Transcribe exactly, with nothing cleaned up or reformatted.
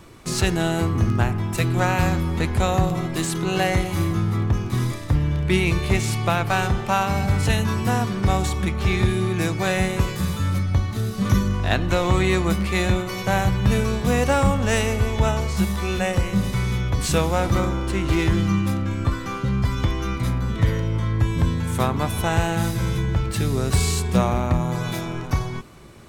Cinematographical display, being kissed by vampires in the most peculiar way. And though you were killed, I knew it only was a play. So I wrote to you from a fan to a star.